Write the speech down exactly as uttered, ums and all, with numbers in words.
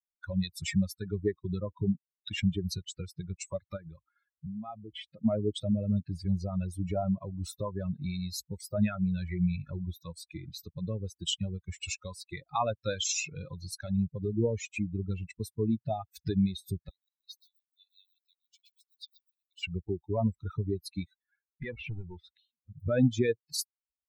koniec osiemnastego wieku do roku tysiąc dziewięćset czterdziestego czwartego. Ma być, mają być tam elementy związane z udziałem Augustowian i z powstaniami na ziemi augustowskiej, listopadowe, styczniowe, kościuszkowskie, ale też odzyskanie niepodległości, druga Rzeczpospolita, w tym miejscu tak jest naszego pułku Łanów Krechowieckich, pierwsze wywózki. Będzie